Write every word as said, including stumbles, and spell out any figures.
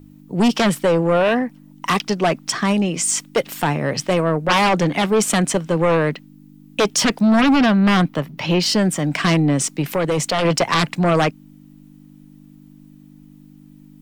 Weak as they were, acted like tiny spitfires. They were wild in every sense of the word. It took more than a month of patience and kindness before they started to act more like